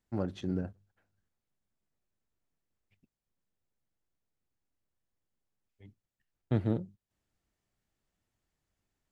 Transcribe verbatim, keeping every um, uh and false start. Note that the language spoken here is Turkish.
var içinde. Hı hı.